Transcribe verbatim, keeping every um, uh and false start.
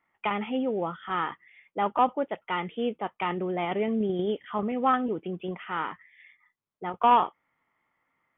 การให้อยู่อะค่ะแล้วก็ผู้จัดการที่จัดการดูแลเรื่องนี้เขาไม่ว่างอยู่จริงๆค่ะแล้วก็